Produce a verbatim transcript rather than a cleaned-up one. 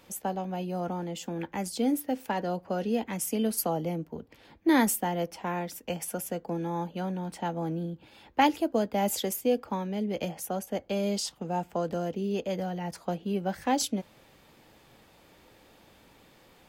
سلام و یارانشون از جنس فداکاری اصیل و سالم بود، نه از سر ترس، احساس گناه یا ناتوانی، بلکه با دسترسی کامل به احساس عشق، وفاداری، عدالت‌خواهی و خشم